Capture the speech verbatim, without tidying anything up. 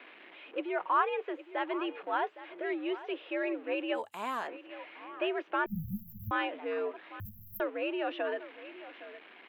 If your audience is seventy plus, they're used to hearing radio ads. They respond to a client who a radio show that's